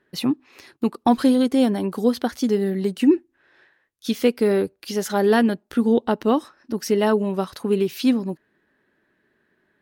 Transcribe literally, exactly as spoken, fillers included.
Donc en priorité, on a une grosse partie de légumes qui fait que, que ça sera là notre plus gros apport. Donc c'est là où on va retrouver les fibres. Donc